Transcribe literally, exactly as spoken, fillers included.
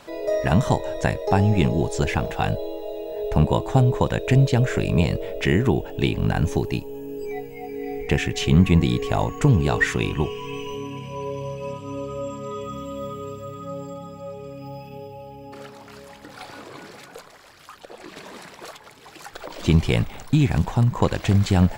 然后再搬运物资上船，通过宽阔的真江水面直入岭南腹地。这是秦军的一条重要水路。今天依然宽阔的真江